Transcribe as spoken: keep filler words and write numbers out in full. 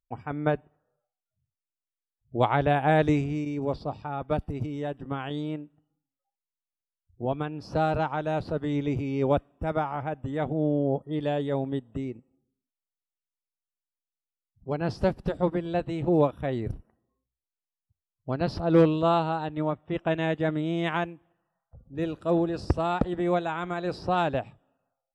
محمد وعلى آله وصحابته أجمعين ومن سار على سبيله واتبع هديه إلى يوم الدين. ونستفتح بالذي هو خير، ونسأل الله أن يوفقنا جميعا للقول الصائب والعمل الصالح،